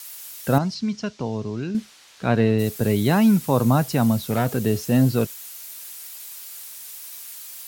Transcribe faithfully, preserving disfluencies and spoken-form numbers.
Transmițătorul, care preia informația măsurată de senzor